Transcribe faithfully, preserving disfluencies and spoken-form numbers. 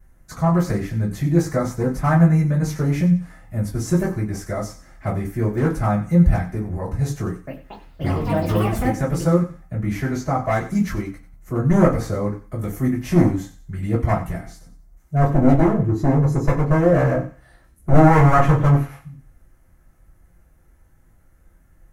conversation, the two discuss their time in the administration and specifically discuss how they feel their time impacted world history. We hope you enjoyed this week's episode, and be sure to stop by each week for a new episode of the Free to Choose Media Podcast. Nice to meet you. You see, Mister Secretary, uh, we were in Washington